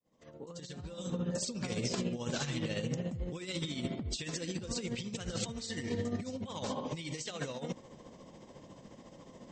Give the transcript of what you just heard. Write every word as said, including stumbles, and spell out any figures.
这首歌送给我的爱人，我愿意选择一个最平凡的方式拥抱你的笑容。